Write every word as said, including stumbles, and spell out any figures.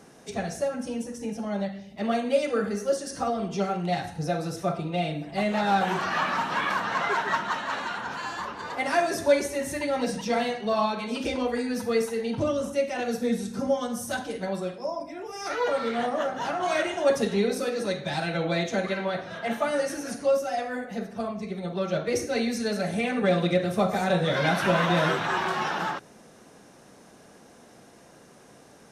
kind of seventeen, sixteen, somewhere in there. And my neighbor, his, let's just call him John Neff, because that was his fucking name. And, um, and I was wasted, sitting on this giant log, and he came over, he was wasted, and he pulled his dick out of his mouth, and says, come on, suck it. And I was like, oh, get away, I don't know, you know, I don't know, I didn't know what to do, so I just like batted away, tried to get him away. And finally, this is as close as I ever have come to giving a blowjob. Basically, I used it as a handrail to get the fuck out of there, that's what I did.